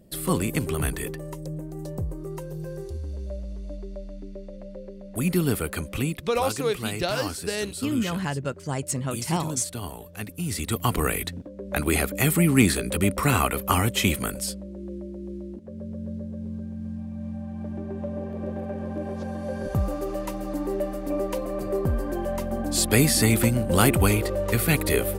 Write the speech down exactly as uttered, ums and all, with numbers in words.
fully implemented. We deliver complete but also if he does, then you know how to book flights and hotels. Easy to install and easy to operate, and we have every reason to be proud of our achievements. Space-saving, lightweight, effective,